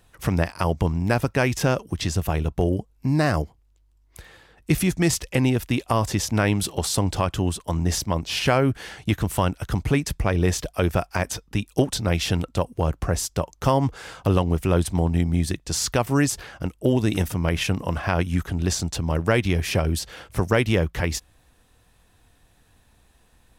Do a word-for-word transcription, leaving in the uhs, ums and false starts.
from their album Navigator, which is available now. If you've missed any of the artist names or song titles on this month's show, you can find a complete playlist over at the altnation dot wordpress dot com, along with loads more new music discoveries and all the information on how you can listen to my radio shows for Radio Case.